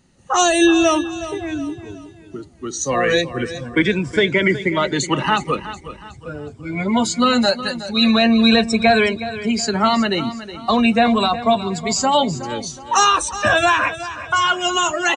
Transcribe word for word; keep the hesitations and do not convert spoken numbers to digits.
I love him. We're, we're sorry. sorry. We didn't think anything like this would happen. Uh, we must learn that, that we, when we live together in peace and harmony, only then will our problems be solved. Yes. After that, I will not rest.